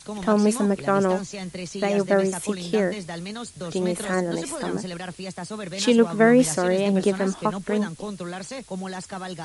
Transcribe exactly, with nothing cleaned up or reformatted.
Tell Mister McDonald that you're very sick here, putting his hand on his stomach. She looked very sorry and gave him hot drink.